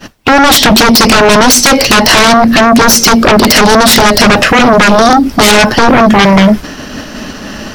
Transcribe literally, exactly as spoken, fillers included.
Bruno studierte Germanistik, Latein, Anglistik und italienische Literatur in Berlin, Neapel und London.